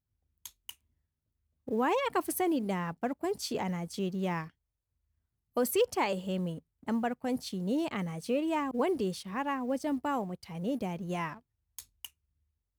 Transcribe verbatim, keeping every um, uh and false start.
Waye aka fi sani da barkwanci a Najeriya? Osita Eheme ɗan barkwanci ne a Najeriya wanda ya shahara wajen ba wa mutane dariya.